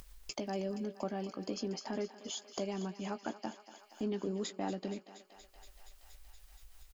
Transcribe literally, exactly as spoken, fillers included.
ega jõudnud korralikult esimest harjutust tegemagi hakata, enne kui uus peale tuli.